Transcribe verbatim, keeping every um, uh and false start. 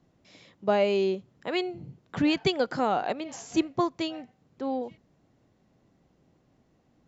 by I mean creating a car I mean simple thing to